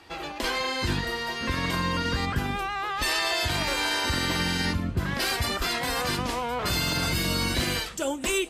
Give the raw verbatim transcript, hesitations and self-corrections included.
Don't need